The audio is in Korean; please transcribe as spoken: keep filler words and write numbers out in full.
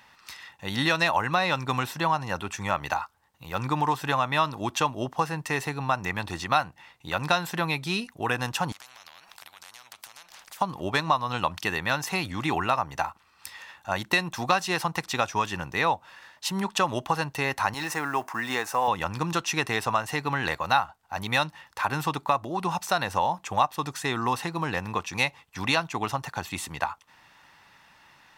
일 년에 얼마의 연금을 수령하느냐도 중요합니다. 연금으로 수령하면 오 점 오 퍼센트의 세금만 내면 되지만 연간 수령액이 올해는 천이백만 원, 그리고 내년부터는 천오백만 원을 넘게 되면 세율이 올라갑니다. 이땐 두 가지의 선택지가 주어지는데요. 십육 점 오 퍼센트의 단일 세율로 분리해서 연금저축에 대해서만 세금을 내거나 아니면 다른 소득과 모두 합산해서 종합소득세율로 세금을 내는 것 중에 유리한 쪽을 선택할 수 있습니다.